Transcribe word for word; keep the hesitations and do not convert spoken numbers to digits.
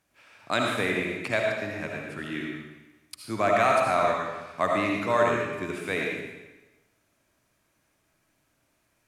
unfading, kept in heaven for you, who by God's power are being guarded through the faith